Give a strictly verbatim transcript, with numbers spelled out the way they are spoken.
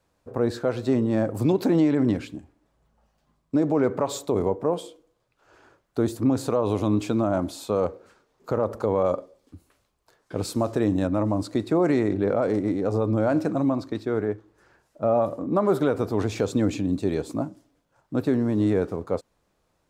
Происхождение внутреннее или внешнее? Наиболее простой вопрос. То есть мы сразу же начинаем с краткого рассмотрения нормандской теории или а заодно и антинормандской теории. На мой взгляд, это уже сейчас не очень интересно, но тем не менее я этого касаюсь.